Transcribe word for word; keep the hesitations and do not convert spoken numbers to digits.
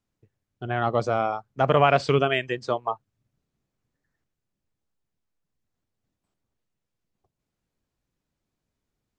Non è una cosa da provare assolutamente, insomma.